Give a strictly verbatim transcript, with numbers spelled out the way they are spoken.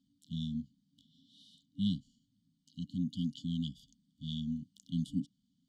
Um, yeah, I couldn't thank you enough. Um, unfortunately,